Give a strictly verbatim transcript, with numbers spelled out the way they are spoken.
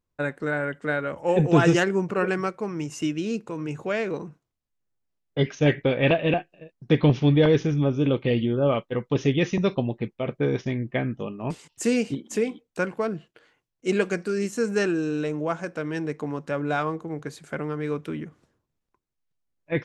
Claro, claro, claro. O, o hay Entonces, algún problema con mi C D, con mi juego. exacto, era, era, eh, te confundía a veces más de lo que ayudaba, pero pues seguía siendo como que parte de ese encanto, ¿no? Sí, sí, Y, tal cual. Y lo que tú dices del lenguaje también, de cómo te hablaban como que si fuera un amigo tuyo.